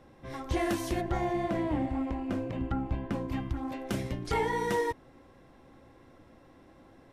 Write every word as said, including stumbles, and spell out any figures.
Just your name.